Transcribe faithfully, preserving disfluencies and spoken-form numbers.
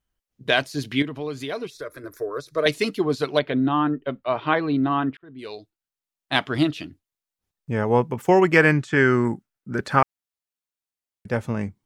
that's as beautiful as the other stuff in the forest. But I think it was like a non, a, a highly non-trivial apprehension. Yeah. Well, before we get into the top, definitely